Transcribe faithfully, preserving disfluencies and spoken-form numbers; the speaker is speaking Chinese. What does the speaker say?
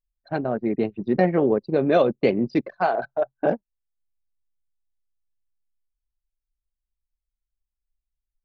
看到这个电视剧，但是我这个没有点进去看。